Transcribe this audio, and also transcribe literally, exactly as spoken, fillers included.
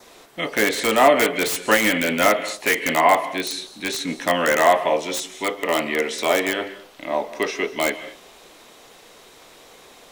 Okay, so now that the spring and the nut's taken off, this, this can come right off. I'll just flip it on the other side here, and I'll push with my